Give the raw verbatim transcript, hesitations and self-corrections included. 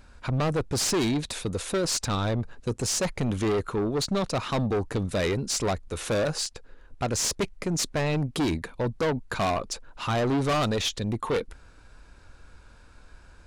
Her mother perceived for the first time that the second vehicle was not a humble conveyance like the first, but a spick-and-span gig or dog-cart, highly varnished and equipped.